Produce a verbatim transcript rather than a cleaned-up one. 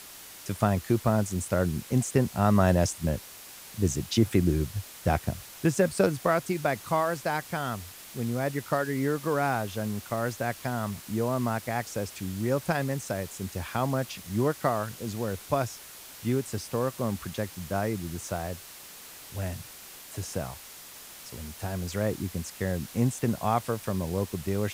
To find coupons and start an instant online estimate, visit jiffy lube dot com. This episode is brought to you by cars dot com. When you add your car to your garage on cars dot com, you'll unlock access to real-time insights into how much your car is worth, plus view its historical and projected value to decide when to sell. So when the time is right, you can secure an instant offer from a local dealership